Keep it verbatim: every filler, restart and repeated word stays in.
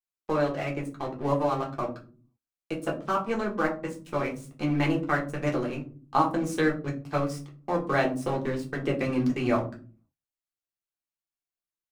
boiled egg is called uovo alla coque. It's a popular breakfast choice in many parts of Italy, often served with toast or bread soldiers for dipping into the yolk.